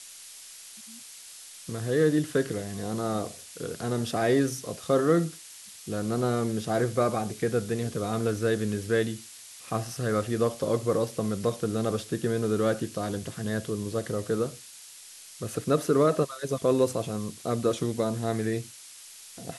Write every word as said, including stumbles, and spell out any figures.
ما هي دي الفكرة يعني. أنا أنا مش عايز أتخرج، لأن أنا مش عارف بقى بعد كده الدنيا هتبقى عاملة إزاي بالنسبة لي. حاسس هيبقى في ضغط أكبر أصلا من الضغط اللي أنا بشتكي منه دلوقتي بتاع الامتحانات والمذاكرة وكده. بس في نفس الوقت أنا عايز أخلص عشان أبدأ أشوف بقى أنا هعمل إيه.